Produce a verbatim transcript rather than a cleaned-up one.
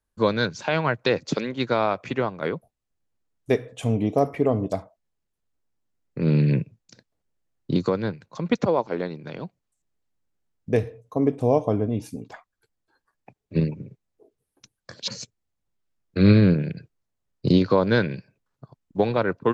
그거는 사용할 때 전기가 필요한가요? 네, 전기가 필요합니다. 음, 이거는 컴퓨터와 관련이 있나요? 네, 컴퓨터와 관련이 있습니다. 음, 음, 이거는 뭔가를 볼